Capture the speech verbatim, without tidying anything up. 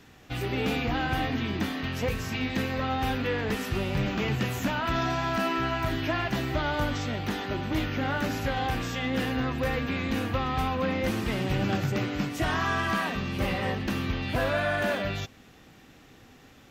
behind you takes you under its wing. Is it some kind of function, a reconstruction of where you've always been? I say time can't hurt.